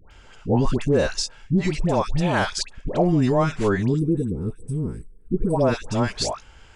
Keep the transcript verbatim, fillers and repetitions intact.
Well, like this, you can tell a task to only run for a limited amount of time. We call that a time slot.